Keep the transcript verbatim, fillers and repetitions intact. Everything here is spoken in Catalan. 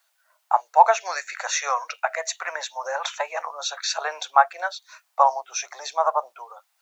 Amb poques modificacions, aquests primers models feien unes excel·lents màquines pel motociclisme d'aventura.